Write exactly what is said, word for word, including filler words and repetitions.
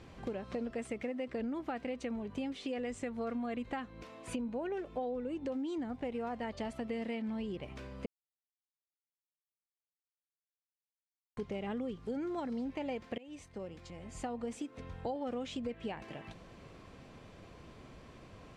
cură, pentru că se crede că nu va trece mult timp și ele se vor mărita. Simbolul oului domină perioada aceasta de reînnoire. Puterea lui. În mormintele preistorice s-au găsit ouă roșii de piatră.